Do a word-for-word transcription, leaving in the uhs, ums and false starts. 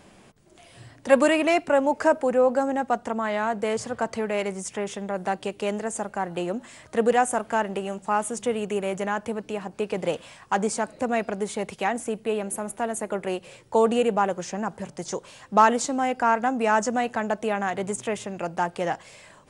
ത്രിപുരയിലെ പ്രമുഖ പുരോഗമന പത്രമായ ദേശർ കഥയുടെ രജിസ്ട്രേഷൻ റദ്ദാക്കിയ കേന്ദ്ര സർക്കാരിന്റെയും ത്രിപുര സർക്കാരിന്റെയും ഫാസിസ്റ്റ് രീതിയിലെ ജനാധിപത്യ ഹത്യക്കെതിരെ അതിശക്തമായി പ്രതിഷേധിക്കാൻ സിപിഐഎം സംസ്ഥാന സെക്രട്ടറി കോടിയേരി ബാലകൃഷ്ണൻ അഭ്യർത്ഥിച്ചു. ബാലിശമായ കാരണം വ്യാജമായി കണ്ടെത്തിയാണ് രജിസ്ട്രേഷൻ റദ്ദാക്കിയത്.